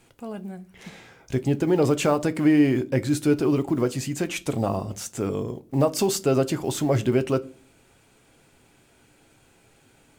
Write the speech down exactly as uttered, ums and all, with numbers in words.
Poledne. Řekněte mi na začátek, vy existujete od roku dva tisíce čtrnáct. Na co jste za těch osm až devět let